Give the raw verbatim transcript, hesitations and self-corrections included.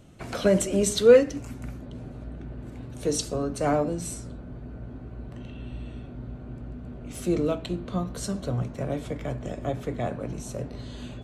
Clint Eastwood, Fistful of Dollars. You feel lucky, punk? Something like that. I forgot that. I forgot what he said.